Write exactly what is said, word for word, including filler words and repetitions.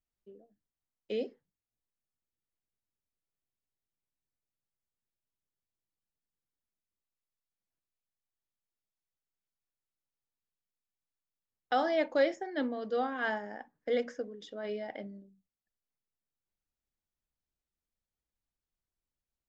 ايه. اه، هي كويسة ان الموضوع فليكسيبل شوية، ان